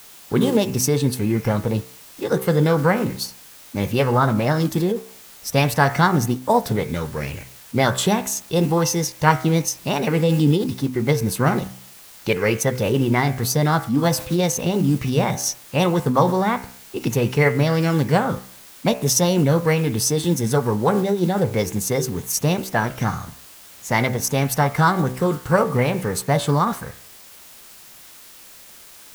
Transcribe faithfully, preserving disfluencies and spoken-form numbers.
When you make decisions for your company, you look for the no-brainers. And if you have a lot of mailing to do, Stamps dot com is the ultimate no-brainer. Mail checks, invoices, documents, and everything you need to keep your business running. Get rates up to eighty-nine percent off U S P S and U P S. And with the mobile app, you can take care of mailing on the go. Make the same no-brainer decisions as over one million other businesses with Stamps dot com. Sign up at Stamps dot com with code PROGRAM for a special offer.